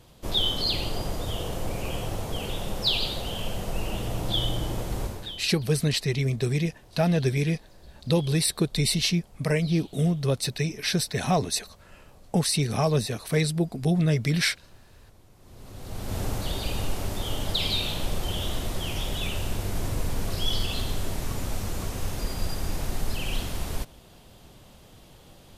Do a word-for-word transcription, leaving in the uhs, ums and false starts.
Щоб визначити рівень довіри та недовіри до близько тисячі брендів у двадцяти шести галузях. У всіх галузях Facebook був найбільш